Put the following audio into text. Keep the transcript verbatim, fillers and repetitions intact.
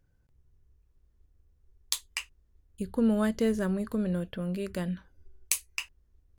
ikumi watezamu ikumi notunga igana.